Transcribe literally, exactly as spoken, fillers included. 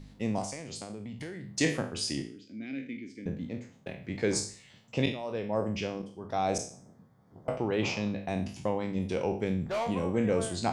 in Los Angeles now, there'll be very different receivers. And that I think is going to be interesting because Kenny Golladay, Marvin Jones were guys preparation and throwing into open, you know, windows was not